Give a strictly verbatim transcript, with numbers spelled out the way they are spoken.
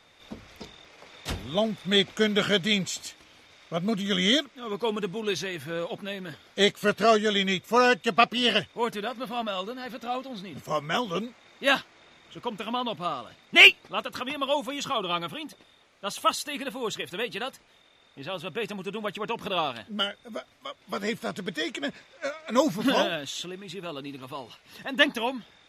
Landmeetkundige dienst. Wat moeten jullie hier? Nou, we komen de boel eens even opnemen. Ik vertrouw jullie niet. Vooruit je papieren. Hoort u dat, mevrouw Melden? Hij vertrouwt ons niet. Mevrouw Melden? Ja, ze komt er een man ophalen. Nee, laat het geweer maar over je schouder hangen, vriend. Dat is vast tegen de voorschriften, weet je dat? Je zou eens wat beter moeten doen wat je wordt opgedragen. Maar wat heeft dat te betekenen? Uh, een overval? Uh, slim is hij wel in ieder geval. En denk erom,